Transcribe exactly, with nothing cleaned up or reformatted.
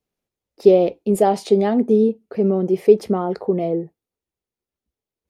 Gie, ins has cha gnanc dir ch'ei mondi fetg mal cun el.